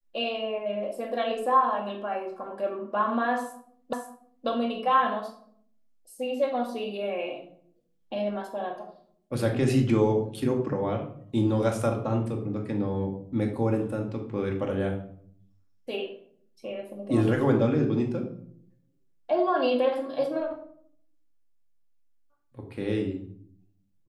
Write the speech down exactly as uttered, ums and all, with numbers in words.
eh, centralizada en el país, como que van más, más dominicanos, sí se consigue eh, más barato. O sea que si yo quiero probar y no gastar tanto, de pronto que no me cobren tanto, puedo ir para allá. Sí, sí, ¿Y es definitivamente. recomendable? ¿Es bonito? Es bonito, es, es muy- Ok.